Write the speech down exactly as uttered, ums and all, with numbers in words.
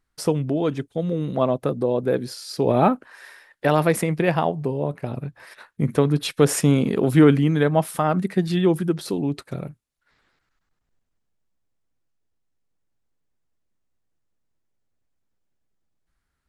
noção boa de como uma nota dó deve soar, ela vai sempre errar o dó, cara. Então, do tipo assim, o violino ele é uma fábrica de ouvido absoluto, cara.